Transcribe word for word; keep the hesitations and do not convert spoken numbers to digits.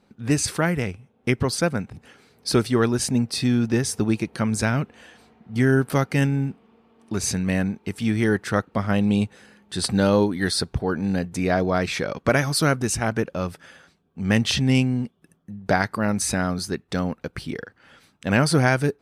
this Friday, April seventh. So if you are listening to this the week it comes out, you're fucking... Listen, man, if you hear a truck behind me, just know you're supporting a D I Y show. But I also have this habit of mentioning background sounds that don't appear. And I also have it